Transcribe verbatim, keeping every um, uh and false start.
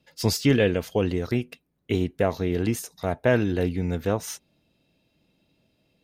Son style est à la fois lyrique et hyper réaliste rappelle l'univers